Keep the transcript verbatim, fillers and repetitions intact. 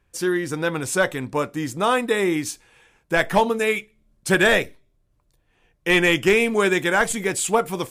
series and them in a second, but these nine days that culminate today in a game where they could actually get swept for the